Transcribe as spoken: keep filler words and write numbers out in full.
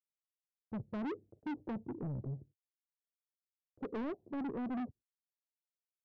Was dann ist Gott die Erde. Zuerst war die Erde